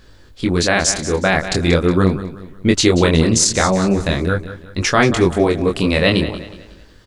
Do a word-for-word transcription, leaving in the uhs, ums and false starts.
He was asked to go back to the other room. Mitya went in, scowling with anger, and trying to avoid looking at anyone.